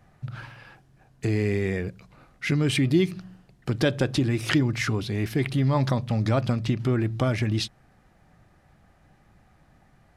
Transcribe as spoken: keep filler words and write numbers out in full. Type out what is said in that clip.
Et je me suis dit, peut-être a-t-il écrit autre chose. Et effectivement, quand on gratte un petit peu les pages et l'histoire,